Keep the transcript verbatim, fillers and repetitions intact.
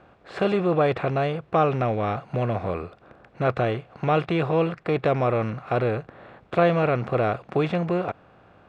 सोलिबोबाय थानाय पालनावआ मन'हल, नाथाय माल्टी-हल कैटामारन आरो ट्राइमारानफोरा बयजोंबो